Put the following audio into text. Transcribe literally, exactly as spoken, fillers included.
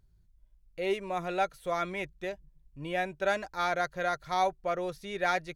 एहि महलक स्वामित्व, नियंत्रण आ रखरखाव पड़ोसी राज्य